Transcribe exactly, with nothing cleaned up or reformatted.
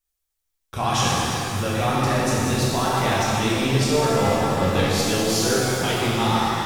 Caution. The contents of this podcast may be historical, but they're still certified high.